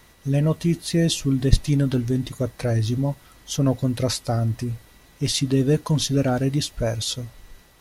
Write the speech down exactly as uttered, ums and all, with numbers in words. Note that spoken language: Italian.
Le notizie sul destino del ventiquattresimo sono contrastanti e si deve considerare disperso.